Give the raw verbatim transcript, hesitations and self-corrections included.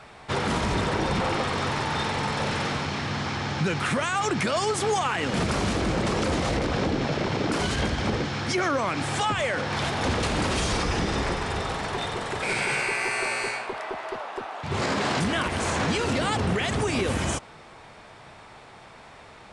The crowd goes wild. You're on fire. Nice, you got red wheels.